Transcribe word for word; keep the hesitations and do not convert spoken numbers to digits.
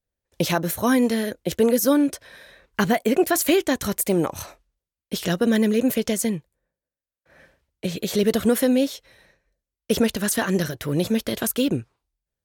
Ich habe Freunde, ich bin gesund, aber irgendwas fehlt da trotzdem noch. Ich glaube, meinem Leben fehlt der Sinn. Ich, ich lebe doch nur für mich. Ich möchte was für andere tun, ich möchte etwas geben.